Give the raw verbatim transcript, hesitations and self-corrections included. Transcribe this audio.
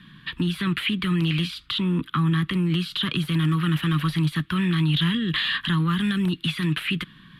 Misy ampifidy amin'ny lisitra ao anatin'ny lisitra izay nanaovana fanavaozana isa-taona na ny R A L raha oharina amin'ny isan'ny mpifidy